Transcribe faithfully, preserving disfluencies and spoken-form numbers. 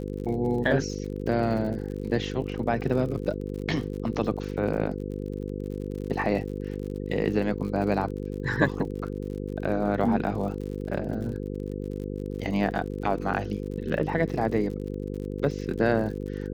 وبس ده ده الشغل. وبعد كده بقى ببدأ أنطلق في في الحياة. آه، زي ما يكون بقى بلعب، بخرج، آه، أروح على إمم. القهوة، آه، يعني أ- أقعد مع أهلي، ال- الحاجات العادية بقى. بس ده